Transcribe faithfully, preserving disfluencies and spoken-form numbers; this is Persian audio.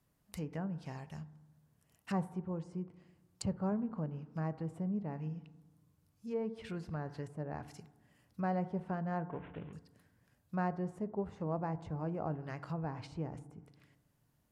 پیدا می کردم. هستی پرسید چه کار می کنی؟ مدرسه می روی؟ یک روز مدرسه رفتیم. ملکه فنر گفته بود. مدرسه گفت شما بچه های آلونک ها وحشی هستید.